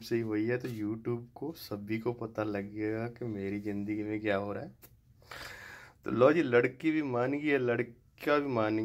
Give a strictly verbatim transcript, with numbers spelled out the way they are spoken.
से ही वही है, तो यूट्यूब को सभी को पता लगेगा कि मेरी ज़िंदगी में क्या हो रहा है। तो लो जी, लड़की भी मान गई है, लड़का भी मान